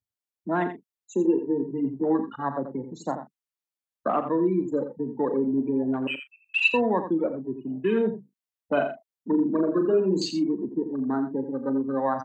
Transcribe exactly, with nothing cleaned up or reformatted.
right? So that they, they don't have a deficit. But I believe that they've got to maybe another work whatever they can do. But when, whenever down and see what the people in Manchester have done over the last